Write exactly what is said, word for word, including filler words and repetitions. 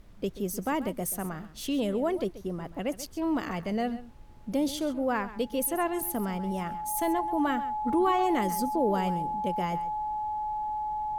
da ke zuba daga sama shine ruwan da ke makare cikin ma'adanar danshin ruwa da ke sararin samaniya, sannan kuma ruwa yana zubowa ne daga